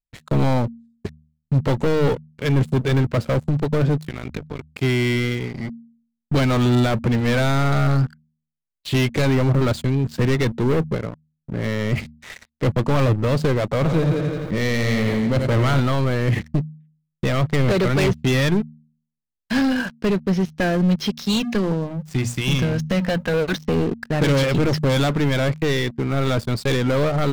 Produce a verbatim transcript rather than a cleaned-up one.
es como un poco, en el, en el pasado fue un poco decepcionante porque, bueno, la primera chica, digamos, relación seria que tuve, pero eh, que fue como a los doce o catorce, eh, me fue mal, ¿no? Me, digamos que me pero fueron pues, infiel. Pero pues estabas muy chiquito. Sí, sí. doce, catorce, claro. Pero, pero fue la primera vez que tuve una relación seria. Luego al,